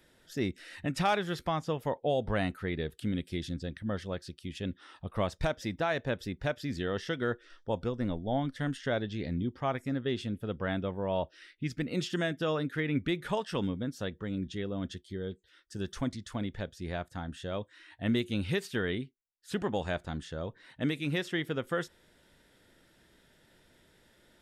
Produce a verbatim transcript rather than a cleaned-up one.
See, and Todd is responsible for all brand creative, communications, and commercial execution across Pepsi, Diet Pepsi, Pepsi Zero Sugar, while building a long-term strategy and new product innovation for the brand overall. He's been instrumental in creating big cultural movements like bringing J-Lo and Shakira to the twenty twenty Pepsi halftime show and making history, Super Bowl halftime show, and making history for the first